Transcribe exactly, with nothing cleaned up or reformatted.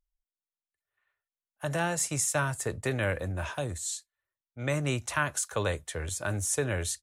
And as he sat at dinner in the house, many tax collectors and sinners